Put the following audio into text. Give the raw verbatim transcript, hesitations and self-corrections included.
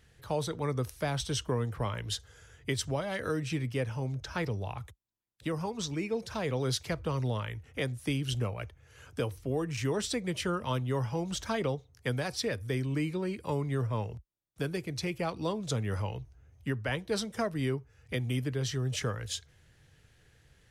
calls it one of the fastest growing crimes. It's why I urge you to get Home Title Lock. Your home's legal title is kept online, and thieves know it. They'll forge your signature on your home's title, and that's it. They legally own your home. Then they can take out loans on your home. Your bank doesn't cover you, and neither does your insurance.